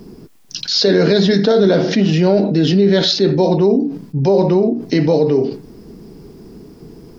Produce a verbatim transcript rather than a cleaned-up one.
C'est le résultat de la fusion des universités Bordeaux, Bordeaux et Bordeaux.